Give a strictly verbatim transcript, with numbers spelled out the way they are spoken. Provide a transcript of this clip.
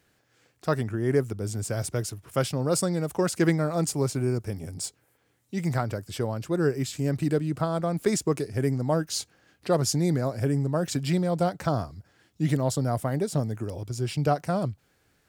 talking creative, the business aspects of professional wrestling, and of course giving our unsolicited opinions. You can contact the show on Twitter at H T M P W Pod, on Facebook at Hitting the Marks, drop us an email at hitting the marks at gmail dot com. You can also now find us on the gorilla position dot com.